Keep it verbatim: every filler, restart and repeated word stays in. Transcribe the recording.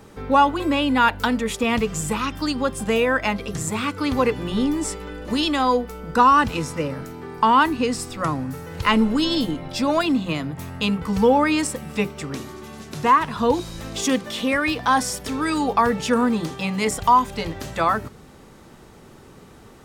While we may not understand exactly what's there and exactly what it means, we know God is there on His throne, and we join Him in glorious victory. That hope should carry us through our journey in this often dark